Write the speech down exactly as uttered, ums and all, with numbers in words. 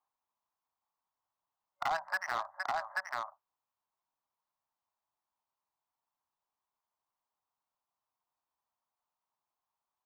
Ah, ¿en serio? Ah, ¿en serio?